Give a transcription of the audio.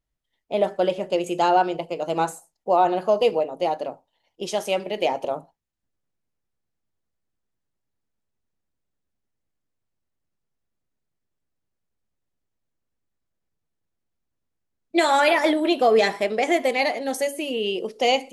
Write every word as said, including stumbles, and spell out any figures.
en los colegios que visitaba, mientras que los demás jugaban al hockey, bueno, teatro. Y yo siempre teatro. No, era el único viaje. En vez de tener, no sé si ustedes